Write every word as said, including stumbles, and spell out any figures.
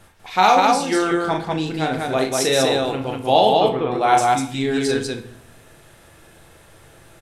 How has your, your company, company kind of LightSail kind of evolved over the last few years, and